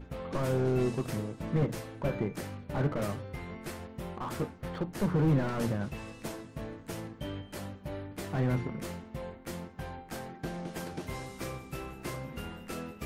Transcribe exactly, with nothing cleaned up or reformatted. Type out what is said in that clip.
う時にね、こうやってあるから、あ、そ、ちょっと古いなぁみたいな、ありますよね。